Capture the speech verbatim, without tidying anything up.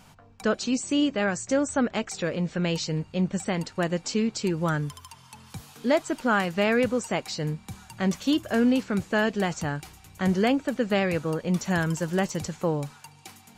You see, there are still some extra information in percent whether two to one. Let's apply variable section, and keep only from third letter, and length of the variable in terms of letter to four.